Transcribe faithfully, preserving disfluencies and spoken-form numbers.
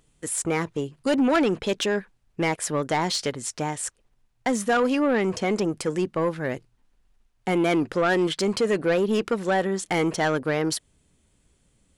The snappy, "Good morning, pitcher." Maxwell dashed at his desk, as though he were intending to leap over it, and then plunged into the great heap of letters and telegrams